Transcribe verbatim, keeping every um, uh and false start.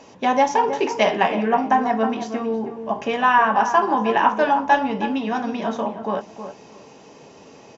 Yeah, there are some cliques that like you long time never meet still okay lah, but some will be like after long time you didn't meet, you want to meet also awkward.